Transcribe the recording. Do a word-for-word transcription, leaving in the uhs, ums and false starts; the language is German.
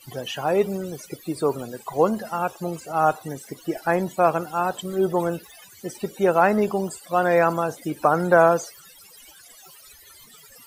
unterscheiden. Es gibt die sogenannten Grundatmungsarten, es gibt die einfachen Atemübungen, es gibt die Reinigungspranayamas, die Bandhas.